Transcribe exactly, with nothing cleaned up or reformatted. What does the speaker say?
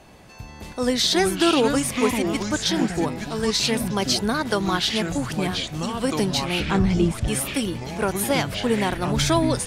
Лише здоровий спосіб відпочинку, лише смачна домашня кухня і витончений англійський стиль. Про це в кулінарному шоу